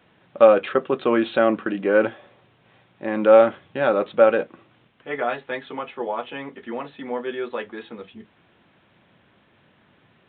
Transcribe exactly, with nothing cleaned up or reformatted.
Uh, triplets always sound pretty good. And uh, yeah, that's about it. Hey guys, thanks so much for watching. If you want to see more videos like this in the future,